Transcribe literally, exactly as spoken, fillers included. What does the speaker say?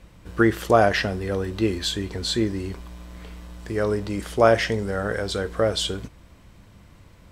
brief flash on the L E D, so you can see the the L E D flashing there as I press it.